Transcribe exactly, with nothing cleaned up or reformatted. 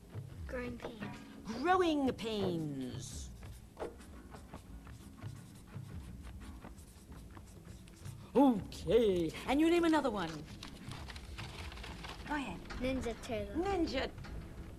Growing pains. Growing pains. Okay, and you name another one. Go ahead. Ninja Turtle. Ninja